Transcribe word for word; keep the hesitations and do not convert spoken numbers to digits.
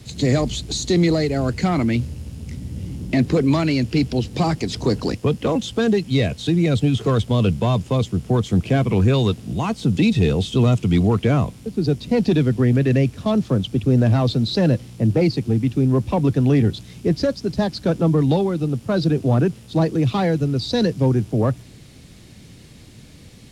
to help stimulate our economy and put money in people's pockets quickly. But don't spend it yet. C B S News correspondent Bob Fuss reports from Capitol Hill that lots of details still have to be worked out. This is a tentative agreement in a conference between the House and Senate, and basically between Republican leaders. It sets the tax cut number lower than the president wanted, slightly higher than the Senate voted for,